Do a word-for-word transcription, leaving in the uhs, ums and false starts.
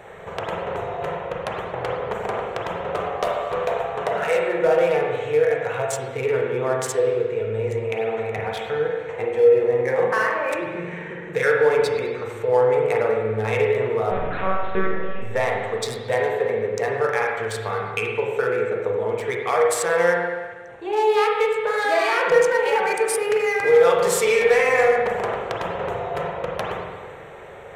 Everybody, I'm here at the Hudson Theater in New York City with the amazing Annalee Ashford and Jody Lingo. Hi! They're going to be performing at our United in Love concert event, which is benefiting the Denver Actors Fund, April thirtieth at the Lone Tree Arts Center. Yay, Actors Fund! Yay, Actors Fund! Can't wait to see you! We hope to see you there!